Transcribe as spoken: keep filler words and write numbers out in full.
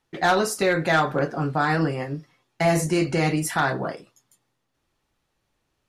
Alistair Galbraith on violin, as did Daddy's Highway.